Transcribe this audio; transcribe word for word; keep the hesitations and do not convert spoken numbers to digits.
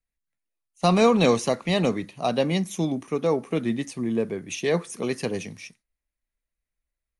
სამეურნეო საქმიანობით ადამიანს სულ უფრო და უფრო დიდი ცვლილებები შეაქვს წყლის რეჟიმში.